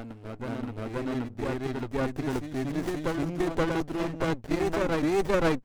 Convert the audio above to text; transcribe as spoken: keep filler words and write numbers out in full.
ಮಗನ ಮಗನ ವಿದ್ಯಾರ್ಥಿಗಳು ವಿದ್ಯಾರ್ಥಿಗಳು ಹಿಂದೆ ತಳ್ಳಿದ್ರು ಅಂತ ಬೇಜಾರಾಯ್ತು.